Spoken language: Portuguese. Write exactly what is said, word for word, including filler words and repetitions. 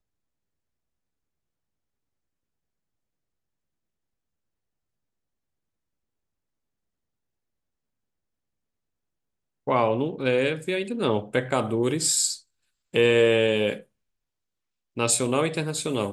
Qual? Não é, vi ainda não. Pecadores. É, nacional e internacional.